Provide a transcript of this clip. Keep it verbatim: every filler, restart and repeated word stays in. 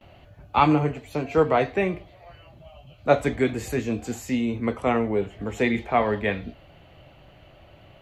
I'm not one hundred percent sure, but I think that's a good decision to see McLaren with Mercedes power again.